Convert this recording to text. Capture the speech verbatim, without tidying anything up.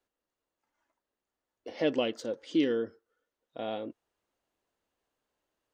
headlights up here, um,